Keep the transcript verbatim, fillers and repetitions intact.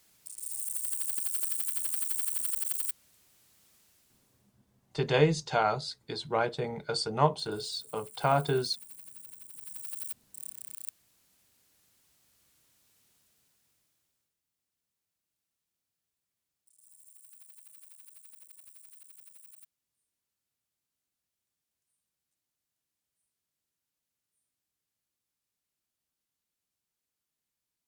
Today's task is writing a synopsis of Tata's